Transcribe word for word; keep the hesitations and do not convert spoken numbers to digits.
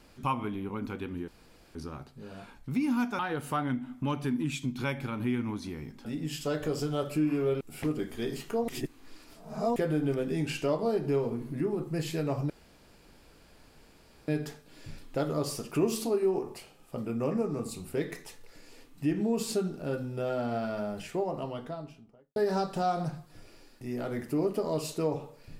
Paveli runter dem hier gesagt. Ja. Wie hat er angefangen mit den ersten Treckern hier in Osien? Die ersten Trecker sind natürlich für den Krieg gekommen. Ich kenne nicht mehr den dabei, der juckt mich ja noch nicht. Dann aus der Klosterjod von den Nonnen und zum Fekt, die mussten einen äh, schweren amerikanischen Trecker hat. Die Anekdote aus der